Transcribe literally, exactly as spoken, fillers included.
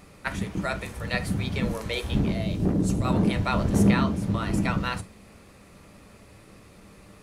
Actually prepping for next weekend. We're making a survival camp out with the scouts. My scoutmaster